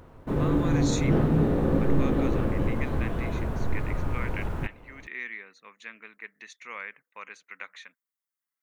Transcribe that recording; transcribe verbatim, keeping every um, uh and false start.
Myanmar is cheap, but workers on illegal plantations get exploited and huge areas of jungle get destroyed for its production.